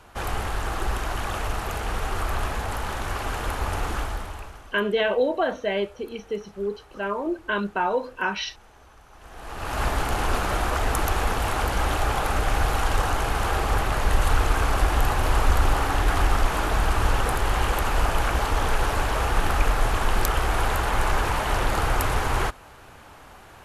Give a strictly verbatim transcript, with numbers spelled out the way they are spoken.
An der Oberseite ist es rotbraun, am Bauch asch.